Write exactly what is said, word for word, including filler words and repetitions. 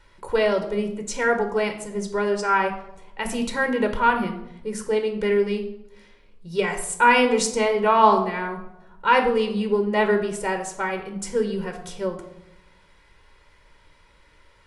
quailed beneath the terrible glance of his brother's eye as he turned it upon him, exclaiming bitterly, "Yes, I understand it all now. I believe you will never be satisfied until you have killed him."